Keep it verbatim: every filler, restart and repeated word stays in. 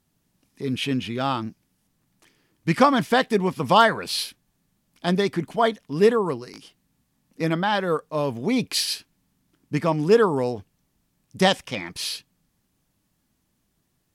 in Xinjiang, become infected with the virus, and they could quite literally, in a matter of weeks, become literal death camps.